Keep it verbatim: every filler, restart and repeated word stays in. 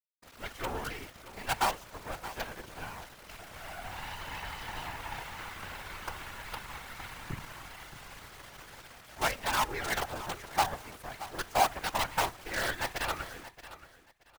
majority in the House of Representatives now. Right now, we are in a public policy fight. We're talking about health care and economics.